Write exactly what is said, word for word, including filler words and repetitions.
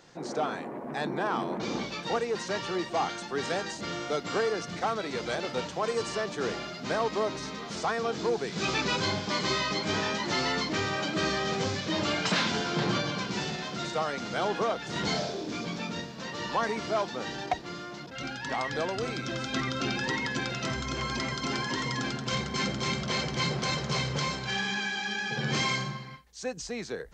Stein. And now, twentieth Century Fox presents the greatest comedy event of the twentieth century, Mel Brooks' silent movie. Starring Mel Brooks, Marty Feldman, Dom DeLuise, Sid Caesar.